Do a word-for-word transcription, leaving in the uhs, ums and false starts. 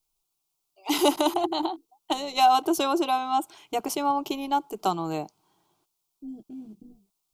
いや、私も調べます。屋久島も気になってたので。うんうんうん。